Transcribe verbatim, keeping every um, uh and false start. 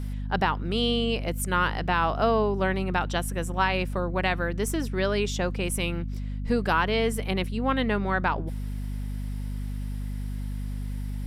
about me. It's not about, oh, learning about Jessica's life or whatever. This is really showcasing who God is. And if you want to know more about